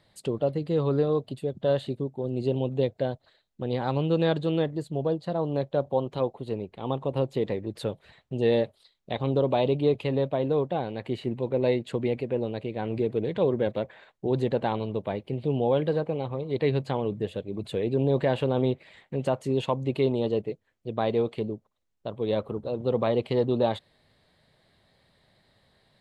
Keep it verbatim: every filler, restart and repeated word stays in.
তো ওটা থেকে হলেও কিছু একটা শিখুক, ও নিজের মধ্যে একটা মানে আনন্দ নেওয়ার জন্য অ্যাটলিস্ট মোবাইল ছাড়া অন্য একটা পন্থাও খুঁজে নিক। আমার কথা হচ্ছে এটাই, বুঝছো? যে এখন ধরো বাইরে গিয়ে খেলে পাইলো ওটা, নাকি শিল্পকলায় ছবি এঁকে পেলো, নাকি গান গেয়ে পেলো, এটা ওর ব্যাপার, ও যেটাতে আনন্দ পায়, কিন্তু মোবাইলটা যাতে না হয়, এটাই হচ্ছে আমার উদ্দেশ্য আর কি, বুঝছো? এই জন্য ওকে আসলে আমি চাচ্ছি যে সব দিকেই নিয়ে যাইতে, যে বাইরেও খেলুক, তারপর ইয়া করুক। আর ধরো বাইরে খেলে দুলে